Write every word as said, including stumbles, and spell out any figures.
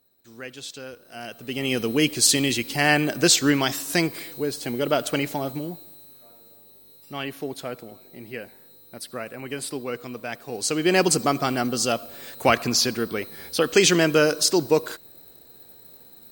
Register uh, at the beginning of the week as soon as you can. This room, I think, where's Tim? We've got about twenty-five more? ninety-four total in here. That's great. And we're going to still work on the back hall. So we've been able to bump our numbers up quite considerably. So please remember, still book